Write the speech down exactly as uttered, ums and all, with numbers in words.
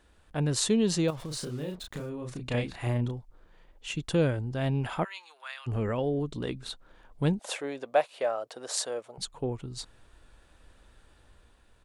and as soon as the officer let go of the gate handle, she turned and, hurrying away on her old legs, went through the backyard to the servants' quarters.